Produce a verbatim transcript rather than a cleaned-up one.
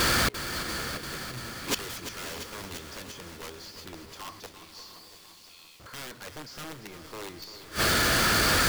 Jason Trial's only intention was to talk to these current, I think some of the employees